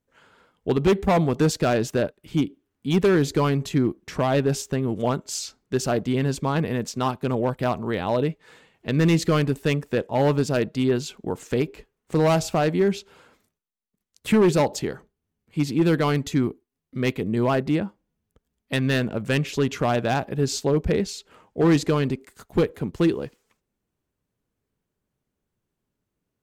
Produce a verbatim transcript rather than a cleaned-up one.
Well, the big problem with this guy is that he either is going to try this thing once, this idea in his mind, and it's not going to work out in reality. And then he's going to think that all of his ideas were fake for the last five years. Two results here. He's either going to make a new idea and then eventually try that at his slow pace, or he's going to quit completely.